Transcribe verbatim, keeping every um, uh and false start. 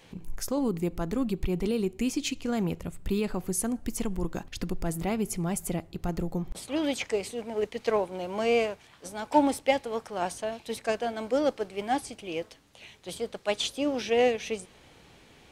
К слову, две подруги преодолели тысячи километров, приехав из Санкт-Петербурга, чтобы поздравить мастера и подругу. С Людочкой, с Людмилой Петровной, мы знакомы с пятого класса, то есть когда нам было по двенадцать лет. То есть это почти уже шесть.